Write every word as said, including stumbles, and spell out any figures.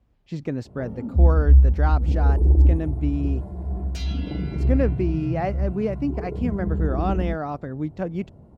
She's going to spread the court, the drop shot. It's going to be, it's going to be, I, I, we, I think, I can't remember if we were on air or off air. We told you